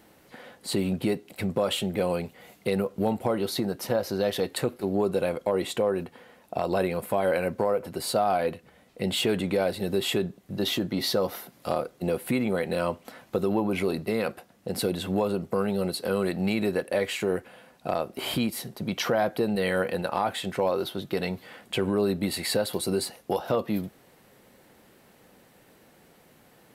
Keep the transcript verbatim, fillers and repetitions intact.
so you can get combustion going. And one part you'll see in the test is actually I took the wood that I've already started uh, lighting on fire and I brought it to the side and showed you guys, you know, this should this should be self, uh, you know, feeding right now, but the wood was really damp, and so it just wasn't burning on its own. It needed that extra uh, heat to be trapped in there, and the oxygen draw that this was getting to really be successful. So this will help you